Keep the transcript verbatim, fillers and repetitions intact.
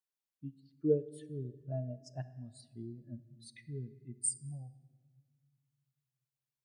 It spread through the planet's atmosphere and obscured its smoke.